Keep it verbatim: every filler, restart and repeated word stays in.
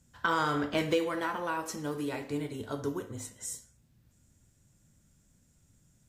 Um, and they were not allowed to know the identity of the witnesses.